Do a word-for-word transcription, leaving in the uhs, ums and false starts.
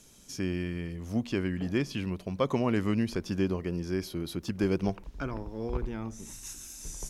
C'est vous qui avez eu l'idée, si je ne me trompe pas. Comment elle est venue, cette idée d'organiser ce, ce type d'événement ? Alors, Aurélien,